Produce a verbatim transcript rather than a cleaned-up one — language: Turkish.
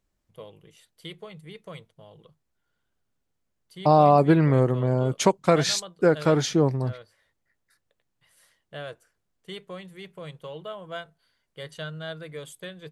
oldu işte. T-point, V-point mi oldu? T-point, Aa, V-point bilmiyorum ya. oldu. Çok Ben karış ama evet, karışıyor onlar. evet, evet. T-point, V-point oldu ama ben geçenlerde gösterince